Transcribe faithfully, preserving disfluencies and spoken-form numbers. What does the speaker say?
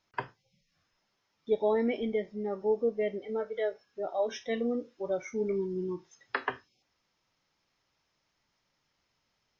Die Räume in der Synagoge werden immer wieder für Ausstellungen oder Schulungen genutzt.